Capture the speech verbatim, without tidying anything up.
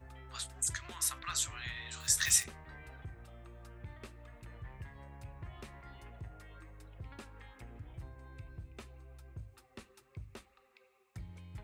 Moi, je pense que moi, à sa place, j'aurais, j'aurais stressé.